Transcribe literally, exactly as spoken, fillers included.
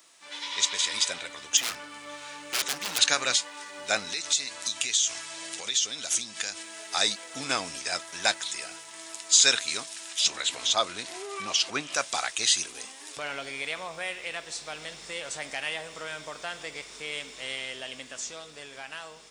especialista en reproducción. Pero también las cabras dan leche y queso. Por eso en la finca hay una unidad láctea. Sergio, su responsable, nos cuenta para qué sirve. Bueno, lo que queríamos ver era principalmente, o sea, en Canarias hay un problema importante que es que eh, la alimentación del ganado